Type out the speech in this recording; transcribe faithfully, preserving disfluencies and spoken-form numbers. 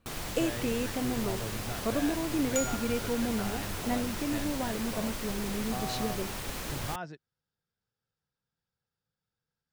ĩtĩĩte mũno tondũ mũrũthi nĩ wetigĩrĩtwo mũno na ningĩ nĩguo warĩ mũthamaki wa nyamũ iria ingĩ ciothe.